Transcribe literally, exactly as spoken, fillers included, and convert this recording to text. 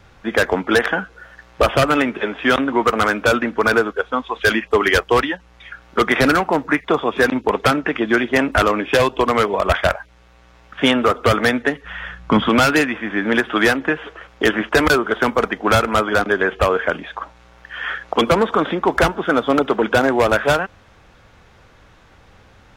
compleja, basada en la intención gubernamental de imponer la educación socialista obligatoria, lo que generó un conflicto social importante que dio origen a la Universidad Autónoma de Guadalajara, siendo actualmente, con sus más de dieciséis mil estudiantes, el sistema de educación particular más grande del estado de Jalisco. Contamos con cinco campus en la zona metropolitana de Guadalajara,